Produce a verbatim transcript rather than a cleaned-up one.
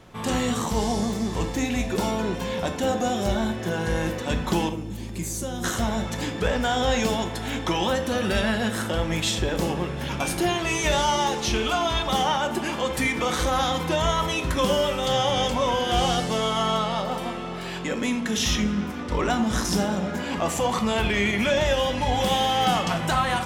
אתה יכול אותי לגאול, אתה בראת את הכל, כיסה אחת בין אריות קוראת אליך משאול. אז תן לי יד שלא אמעט, אותי בחרת מכל עמו אבא. ימים קשים, עולם אכזר, הפוך נא לי ליום מואר. אתה